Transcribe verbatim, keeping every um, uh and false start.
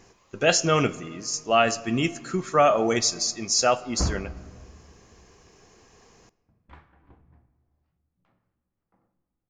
The best known of these lies beneath Kufra Oasis in southeastern